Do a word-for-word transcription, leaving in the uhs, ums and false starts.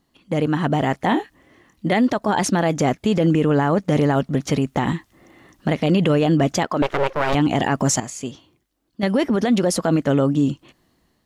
dari Mahabharata, dan tokoh Asmara Jati dan Biru Laut dari Laut Bercerita. Mereka ini doyan baca komik-komik wayang R A Kosasih. Nah, gue kebetulan juga suka mitologi.